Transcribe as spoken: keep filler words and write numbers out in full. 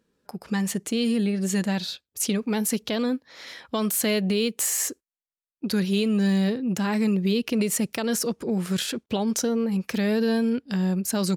ook mensen tegen, leerde zij daar misschien ook mensen kennen. Want zij deed doorheen de dagen, weken, deed zij kennis op over planten en kruiden, uh, zelfs ook